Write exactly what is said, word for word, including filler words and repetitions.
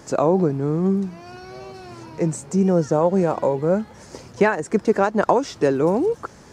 Das Auge, ne? Ins Dinosaurierauge. Ja, es gibt hier gerade eine Ausstellung